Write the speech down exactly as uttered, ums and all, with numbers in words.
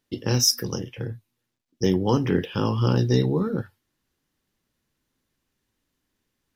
The escalator, they wondered how high they were.